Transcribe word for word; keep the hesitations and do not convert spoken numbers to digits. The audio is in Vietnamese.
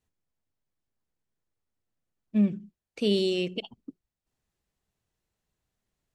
Ừ. Thì